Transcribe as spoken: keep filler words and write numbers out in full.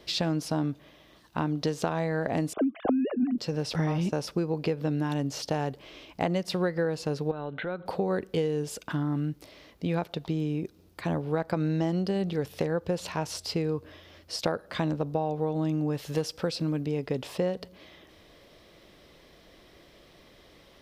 shown some um, desire and some commitment to this right. process, we will give them that instead. And it's rigorous as well. Drug court is, um, you have to be kind of recommended. Your therapist has to start kind of the ball rolling with this person would be a good fit.